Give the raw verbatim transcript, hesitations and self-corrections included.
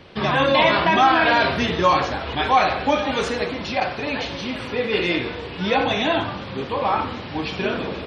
Maravilhosa. Mas olha, conto com você daqui dia três de fevereiro. E amanhã eu tô lá mostrando